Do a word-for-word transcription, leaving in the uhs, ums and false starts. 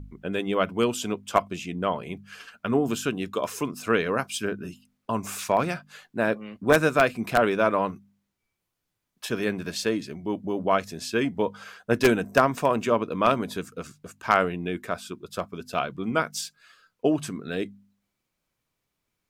and then you had Wilson up top as your nine, and all of a sudden you've got a front three who are absolutely on fire. Now, mm. whether they can carry that on to the end of the season, we'll, we'll wait and see. But they're doing a damn fine job at the moment of, of, of powering Newcastle up the top of the table, and that's ultimately